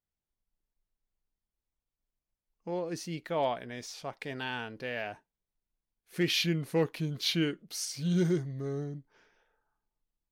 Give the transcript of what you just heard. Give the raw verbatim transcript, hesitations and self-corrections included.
What has he got in his fucking hand here? Fish and fucking chips. Yeah, man.